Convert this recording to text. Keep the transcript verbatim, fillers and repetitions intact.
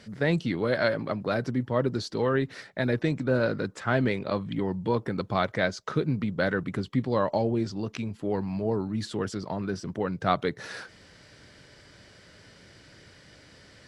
Thank you. I, I'm, I'm glad to be part of the story. And I think the the timing of your book and the podcast couldn't be better because people are always looking for more resources on this important topic.